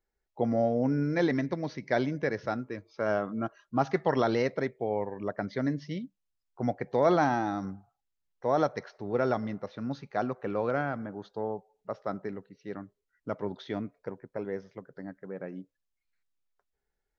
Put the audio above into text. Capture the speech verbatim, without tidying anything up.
como un elemento musical interesante. O sea, na- más que por la letra y por la canción en sí, como que toda la, toda la textura, la ambientación musical, lo que logra, me gustó bastante lo que hicieron. La producción, creo que tal vez es lo que tenga que ver ahí.